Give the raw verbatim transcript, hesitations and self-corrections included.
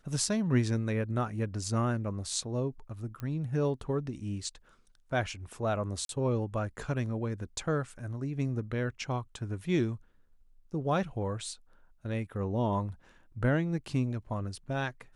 For the same reason they had not yet designed on the slope of the green hill toward the east, fashioned flat on the soil by cutting away the turf and leaving the bare chalk to the view, the white horse, an acre long, bearing the king upon his back,